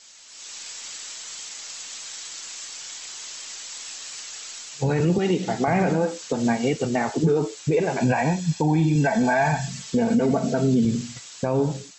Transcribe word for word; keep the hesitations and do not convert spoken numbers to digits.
Ôi, lúc ấy thì thoải mái bạn ơi, tuần này ấy, tuần nào cũng được, miễn là bạn rảnh, tôi rảnh mà, giờ đâu bận tâm gì đâu.